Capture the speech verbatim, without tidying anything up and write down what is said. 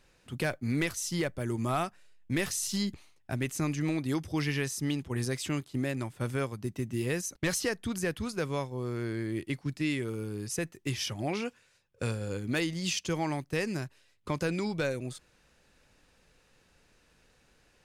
En tout cas, merci à Paloma, merci à Médecins du Monde et au projet Jasmine pour les actions qu'ils mènent en faveur des T D S. Merci à toutes et à tous d'avoir euh, écouté euh, cet échange. Euh, Maëlie, je te rends l'antenne. Quant à nous, bah, on se